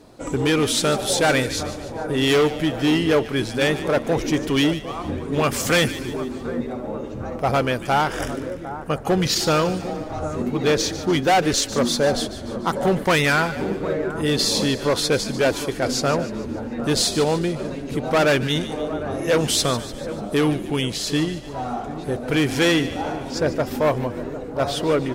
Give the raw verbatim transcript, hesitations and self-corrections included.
Primeiro Santos cearense. E eu pedi ao presidente para constituir uma frente parlamentar, uma comissão que pudesse cuidar desse processo, acompanhar esse processo de beatificação desse homem que para mim é um santo. Eu o conheci, é, privei, de certa forma, da sua